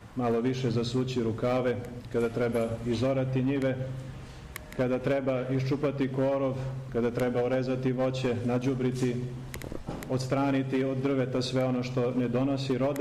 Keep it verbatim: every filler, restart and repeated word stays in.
malo više zasući rukave, kada treba izorati njive, kada treba iščupati korov, kada treba orezati voće, nađubriti, odstraniti od drveta sve ono što ne donosi roda.